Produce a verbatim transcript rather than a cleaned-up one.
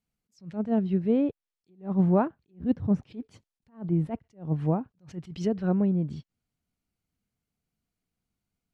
sont interviewés et leur voix est retranscrite par des acteurs voix dans cet épisode vraiment inédit.